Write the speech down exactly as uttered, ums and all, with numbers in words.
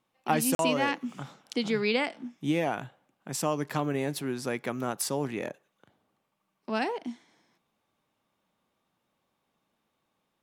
Did I you saw see it. that? Did you read it? Yeah. I saw the common answer is like, I'm not sold yet. What?